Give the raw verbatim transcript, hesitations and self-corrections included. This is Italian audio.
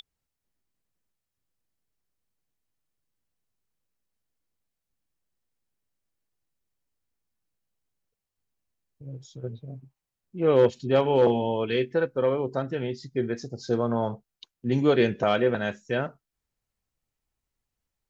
Eh, sì, sì. Io studiavo lettere, però avevo tanti amici che invece facevano lingue orientali a Venezia